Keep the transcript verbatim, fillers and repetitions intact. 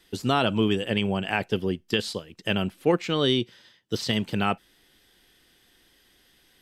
was not a movie that anyone actively disliked. And unfortunately, the same cannot